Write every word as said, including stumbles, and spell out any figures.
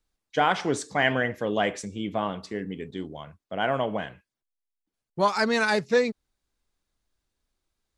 Josh was clamoring for likes and he volunteered me to do one, but I don't know when. Well, I mean, I think